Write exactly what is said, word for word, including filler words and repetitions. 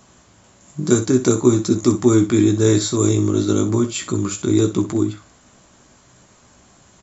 Да ты такой ты тупой, передай своим разработчикам, что я тупой.